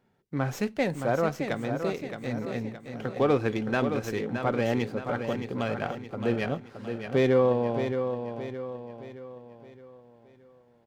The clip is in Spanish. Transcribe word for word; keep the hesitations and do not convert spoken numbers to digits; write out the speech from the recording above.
Me haces pensar me haces básicamente, pensar, básicamente en, en, en recuerdos de Vietnam de hace un par de años atrás con el tema de la pandemia, ¿no? Pero, pero, pero